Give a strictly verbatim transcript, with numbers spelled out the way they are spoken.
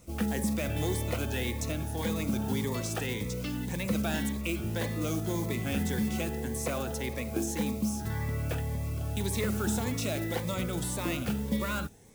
I'd spent most of the day tinfoiling the Guidor stage, pinning the band's eight-bit logo behind your kit and sellotaping the seams. He was here for soundcheck, but now no sign. Brand